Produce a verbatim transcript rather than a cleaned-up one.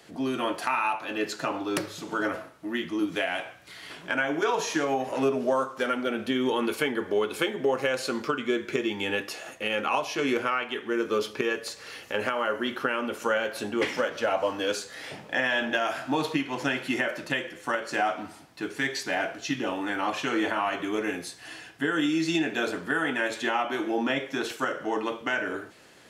glued on top and it's come loose, so we're going to re-glue that. And I will show a little work that I'm going to do on the fingerboard. The fingerboard has some pretty good pitting in it, and I'll show you how I get rid of those pits and how I recrown the frets and do a fret job on this. And uh, most people think you have to take the frets out and, to fix that, but you don't, and I'll show you how I do it. And it's very easy and it does a very nice job. It will make this fretboard look better.